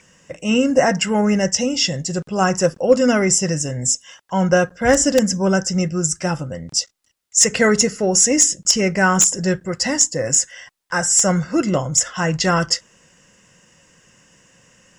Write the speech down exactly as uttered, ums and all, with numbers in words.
aimed at drawing attention to the plight of ordinary citizens under President Bola Tinubu's government. Security forces tear-gassed the protesters as some hoodlums hijacked